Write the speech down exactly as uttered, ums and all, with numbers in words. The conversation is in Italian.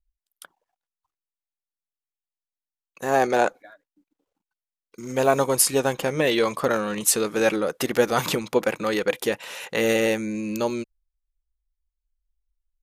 Eh, me la- Me l'hanno consigliato anche a me, io ancora non ho iniziato a vederlo, ti ripeto anche un po' per noia perché ehm, non,